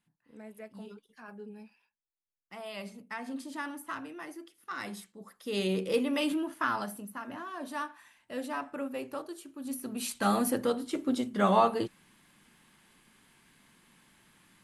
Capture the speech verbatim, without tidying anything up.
Mas é E complicado, né? é, a gente já não sabe mais o que faz, porque ele mesmo fala assim, sabe? Ah, eu já, eu já provei todo tipo de substância, todo tipo de droga.